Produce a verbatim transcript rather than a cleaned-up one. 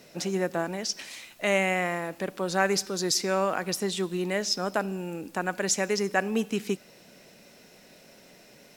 lleidatanes eh, per posar a disposició aquestes joguines no? tan, tan apreciades i tan mitificades.